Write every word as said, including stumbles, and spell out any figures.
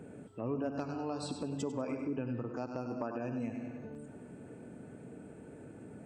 Lalu datanglah si pencoba itu dan berkata kepadanya,